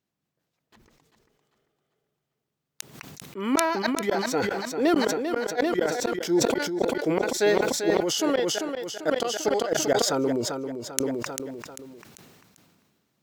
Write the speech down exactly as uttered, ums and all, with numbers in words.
Mmaa aduasa ne aduasa tu Kumase bosome ɛtɔ so aduasa no mu.